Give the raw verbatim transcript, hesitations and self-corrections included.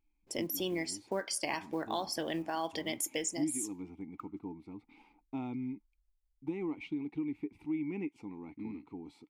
and senior support staff were also involved in its business. Music lovers, I think they probably call themselves. Um, they were actually only could only fit three minutes on a record, mm. of course.